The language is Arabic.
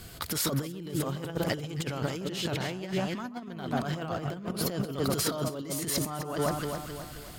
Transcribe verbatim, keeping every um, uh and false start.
اقتصادي لظاهرة الهجرة غير الشرعية. معنا من القاهرة أيضا أستاذ الاقتصاد والاستثمار